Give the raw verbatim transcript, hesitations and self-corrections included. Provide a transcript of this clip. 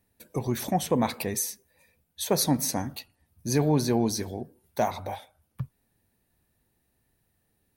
Rue François Marquès, soixante-cinq, zéro zéro zéro Tarbes